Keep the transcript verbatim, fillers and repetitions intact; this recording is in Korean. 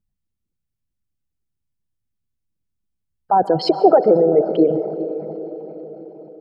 맞아. 식구가 되는 느낌.